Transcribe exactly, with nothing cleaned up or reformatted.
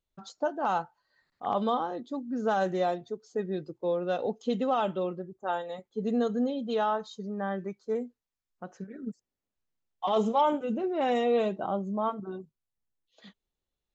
da ama çok güzeldi yani çok seviyorduk orada. O kedi vardı orada bir tane. Kedinin adı neydi ya Şirinler'deki? Hatırlıyor musun? Azman'dı değil mi? Evet, Azman'dı.